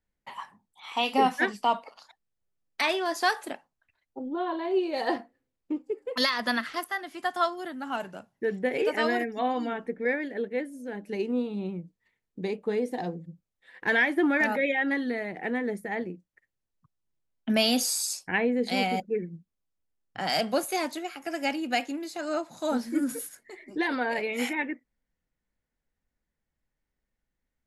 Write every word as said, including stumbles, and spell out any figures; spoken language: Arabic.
حاجة في الطبخ. ايوه شاطرة. الله عليا. لا ده انا حاسة ان في تطور النهاردة. في تصدقي تطور انا اه مع كتير. تكرار الالغاز هتلاقيني بقيت كويسه قوي. انا عايزه المره اه الجايه انا اللي انا اللي اسالك. ماشي. عايزه اشوفك آه كده. آه، بصي هتشوفي حاجات غريبة اكيد مش هجاوب خالص. لا، ما يعني في حاجات